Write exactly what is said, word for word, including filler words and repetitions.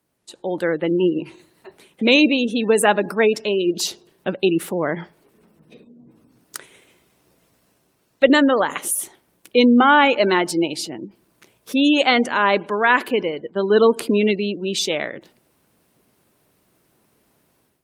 older than me. Maybe he was of a great age of eighty-four. But nonetheless, in my imagination, he and I bracketed the little community we shared.